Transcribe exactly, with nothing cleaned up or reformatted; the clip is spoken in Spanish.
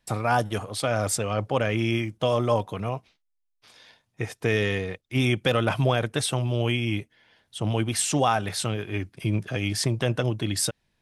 rayos, o sea, se va por ahí todo loco, ¿no? Este, y, pero las muertes son muy, son muy visuales, son, eh, in- ahí se intentan utilizar